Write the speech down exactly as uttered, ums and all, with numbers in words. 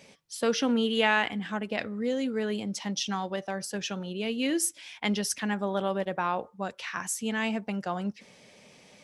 social media and how to get really, really intentional with our social media use, and just kind of a little bit about what Cassie and I have been going through